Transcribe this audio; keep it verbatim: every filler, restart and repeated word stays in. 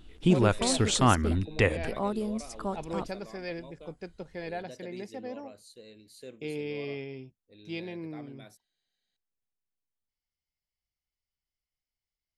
He left Sir Simon dead. The audience caught up. Aprovechándose del descontento general hacia la iglesia, Pedro, eh, tienen